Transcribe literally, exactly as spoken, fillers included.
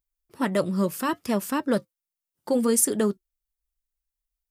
hoạt động hợp pháp theo pháp luật, cùng với sự đầu